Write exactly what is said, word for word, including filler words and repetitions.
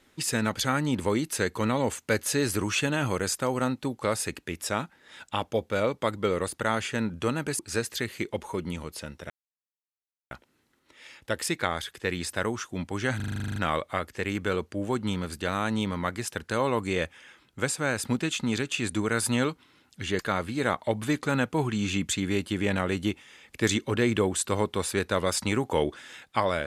se na přání dvojice konalo v peci zrušeného restaurantu Classic Pizza a popel pak byl rozprášen do nebe ze střechy obchodního centra. Taxikář, který starouškům požehnal a který byl původním vzděláním magistr teologie, ve své smuteční řeči zdůraznil, že víra obvykle nepohlíží přívětivě na lidi, kteří odejdou z tohoto světa vlastní rukou, ale